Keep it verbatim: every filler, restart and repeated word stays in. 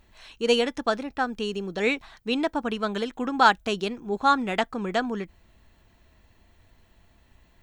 இதையடுத்து பதினெட்டாம் தேதி முதல் விண்ணப்ப படிவங்களில் குடும்ப அட்டை எண், முகாம் நடக்கும் இடம் உள்ளிட்ட